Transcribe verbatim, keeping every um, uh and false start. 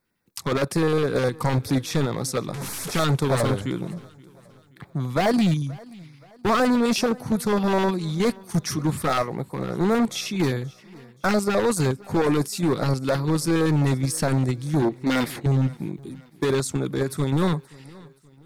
حالت کامپلیکشنه مثلا چند تا مثلا توی دونه. ولی با انیمیشن کوتاها یک کوچولو فرق میکنن. اونم چیه؟ از لحاظ کوالیتی و از لحاظ نویسندگی و مفهوم برسونه بهتون اینا